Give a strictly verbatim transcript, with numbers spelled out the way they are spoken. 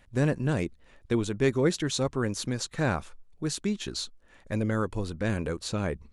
Then at night, there was a big oyster supper in Smith's Caff, with speeches, and the Mariposa Band outside.